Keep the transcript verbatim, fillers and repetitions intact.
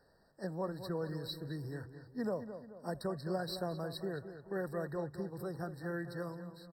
And what a joy it is to be here. You know, I told you last time I was here, wherever I go, people think I'm Jerry Jones.